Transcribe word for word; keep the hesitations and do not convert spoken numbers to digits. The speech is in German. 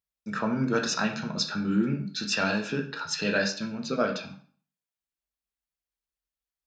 Einkommen gehört das Einkommen aus Vermögen, Sozialhilfe, Transferleistungen und so weiter.